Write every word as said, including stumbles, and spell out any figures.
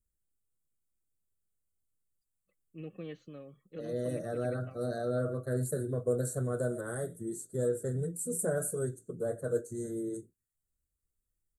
Não conheço, não. Eu não sou É, muito fã ela de era, metal. ela, ela era vocalista de uma banda chamada Nightwish, que ela fez muito sucesso, aí, tipo, década de